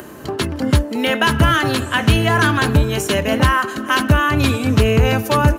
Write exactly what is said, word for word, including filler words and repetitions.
Nebakani adiyara mamiye sebela akani me for